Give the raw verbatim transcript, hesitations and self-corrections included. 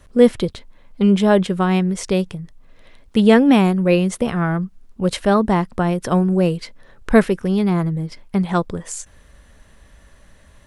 Lift it, and judge if I am mistaken." The young man raised the arm, which fell back by its own weight, perfectly inanimate and helpless.